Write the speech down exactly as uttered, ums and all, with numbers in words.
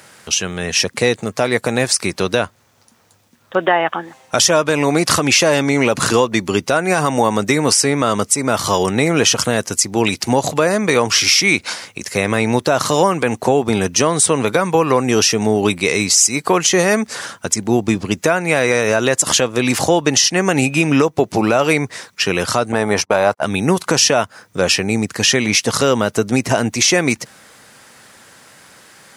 שם שקט, נטליה קנבסקי, תודה. תודה, ירון. השעה הבינלאומית, חמישה ימים לבחירות בבריטניה. המועמדים עושים מאמצים האחרונים לשכנע את הציבור לתמוך בהם. ביום שישי התקיים העימות האחרון בין קורבין לג'ונסון, וגם בו לא נרשמו רגעי שיא כלשהם. הציבור בבריטניה יאלץ עכשיו לבחור בין שני מנהיגים לא פופולריים, כשלאחד מהם יש בעיית אמינות קשה, והשני מתקשה להשתחרר מהתדמית האנטישמית